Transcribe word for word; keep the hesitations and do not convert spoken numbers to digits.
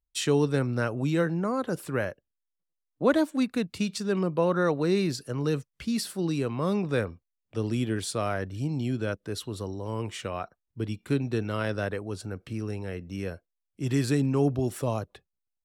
show them that we are not a threat? What if we could teach them about our ways and live peacefully among them? The leader sighed. He knew that this was a long shot, but he couldn't deny that it was an appealing idea. It is a noble thought,